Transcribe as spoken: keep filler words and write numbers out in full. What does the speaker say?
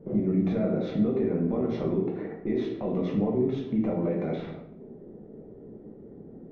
minoritzades no tenen bona salut és el dels mòbils i tauletes.